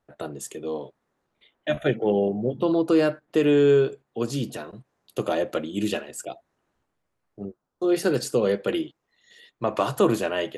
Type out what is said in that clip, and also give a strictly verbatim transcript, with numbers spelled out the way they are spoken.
やったんですけど、やっぱりこう、もともとやってるおじいちゃんとかやっぱりいるじゃないですか。うん、そういう人たちとやっぱり、まあバトルじゃないけ